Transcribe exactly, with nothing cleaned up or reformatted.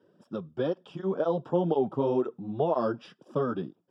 The BetQL promo code March thirty.